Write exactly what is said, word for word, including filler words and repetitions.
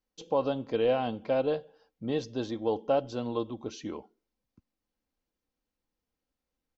poden crear encara més desigualtats en l'educació.